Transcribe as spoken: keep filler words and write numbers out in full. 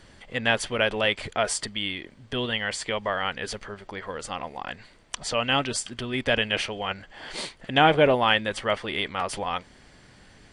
And that's what I'd like us to be building our scale bar on, is a perfectly horizontal line. So I'll now just delete that initial one. And now I've got a line that's roughly eight miles long.